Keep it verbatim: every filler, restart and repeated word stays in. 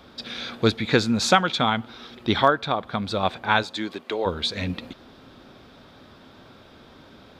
was because in the summertime, the hardtop comes off, as do the doors. And